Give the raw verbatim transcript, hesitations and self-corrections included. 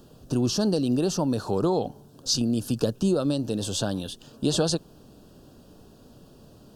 La distribución del ingreso mejoró significativamente en esos años y eso hace